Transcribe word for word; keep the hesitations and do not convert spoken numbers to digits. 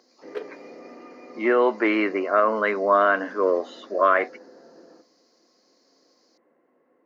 You'll be the only one who'll swipe